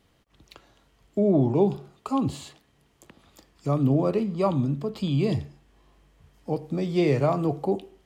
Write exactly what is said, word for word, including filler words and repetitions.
Olo, kans. Ja, nå er det jammen på tide. Åt med gjera noko.